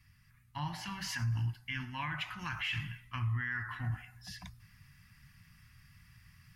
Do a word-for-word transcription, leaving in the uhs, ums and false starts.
also assembled a large collection of rare coins.